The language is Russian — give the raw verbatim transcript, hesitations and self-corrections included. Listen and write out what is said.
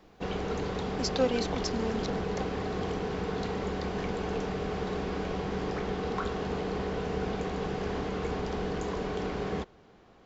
история искусственного интеллекта.